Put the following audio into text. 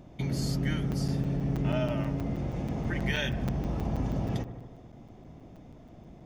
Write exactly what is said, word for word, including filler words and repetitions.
Scoots. Uh, pretty good.